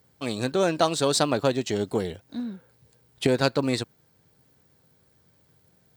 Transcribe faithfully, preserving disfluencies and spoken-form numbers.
很多人当时候三百块就觉得贵了，嗯，觉得它都没什么。